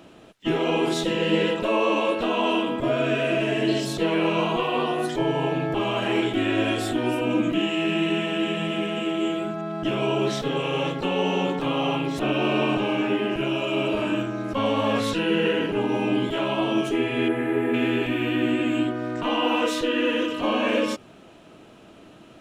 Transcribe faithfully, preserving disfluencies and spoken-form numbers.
有些都当归向，崇拜耶稣名，有舌都当承认，他是荣耀君，他是太